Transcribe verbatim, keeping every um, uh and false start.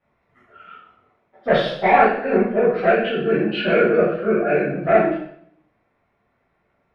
Despite infiltrating the interior through a vent,